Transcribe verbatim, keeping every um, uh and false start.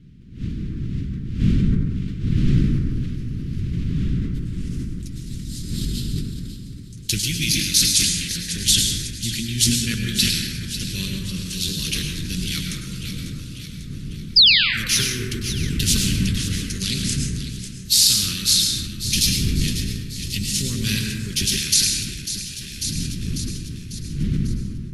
To view these assets in characters, you can use them in every tab at the bottom of Puzzle Logic, then the output. Make sure to define the correct length, size, which is unit, and format, which is asset.